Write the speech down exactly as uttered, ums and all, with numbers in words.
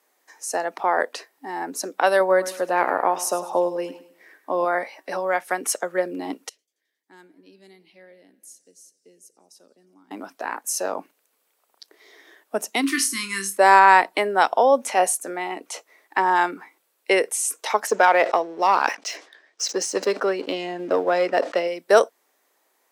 set apart. Um, some other words for that are also holy, or he'll reference a remnant. Um, and even inheritance is, is also in line with that. So what's interesting is that in the Old Testament, um, it talks about it a lot, specifically in the way that they built